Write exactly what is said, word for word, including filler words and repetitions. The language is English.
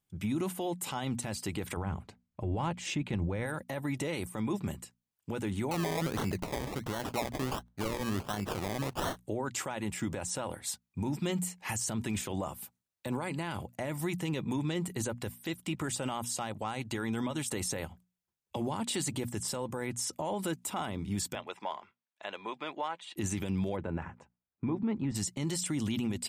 Beautiful, time-tested gift around. A watch she can wear every day for movement. Whether your mom is in the culture or tried and true bestsellers, Movement has something she'll love. And right now, everything at Movement is up to fifty percent off site-wide during their Mother's Day sale. A watch is a gift that celebrates all the time you spent with mom. And a Movement watch is even more than that. Movement uses industry-leading materials